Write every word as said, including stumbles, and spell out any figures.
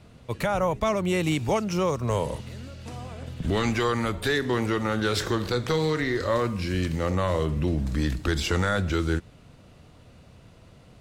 Caro Paolo Mieli, buongiorno. Buongiorno a te, buongiorno agli ascoltatori. Oggi non ho dubbi, il personaggio del